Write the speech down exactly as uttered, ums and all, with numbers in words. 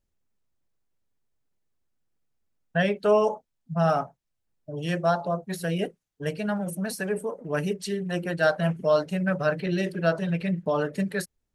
नहीं तो, हाँ, ये बात तो आपकी सही है। लेकिन हम उसमें सिर्फ वही चीज लेके जाते हैं, पॉलिथीन में भर के लेके जाते हैं, लेकिन पॉलिथीन के